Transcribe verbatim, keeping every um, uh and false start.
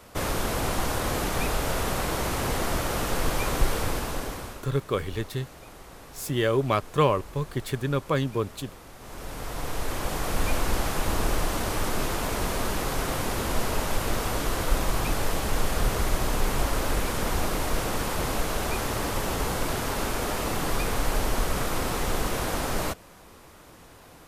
ଡାକ୍ତର କହିଲେ ଯେ ସିଏ ଆଉ ମାତ୍ର ଅଳ୍ପ କିଛି ଦିନ ପାଇଁ ବଞ୍ଚିବ।